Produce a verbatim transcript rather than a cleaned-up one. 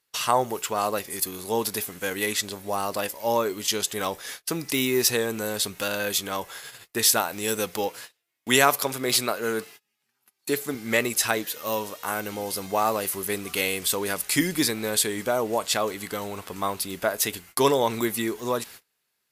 how much wildlife, if there was loads of different variations of wildlife, or it was just, you know, some deers here and there, some birds, you know, this, that and the other. But we have confirmation that there are different many types of animals and wildlife within the game. So we have cougars in there, so you better watch out if you're going up a mountain. You better take a gun along with you, otherwise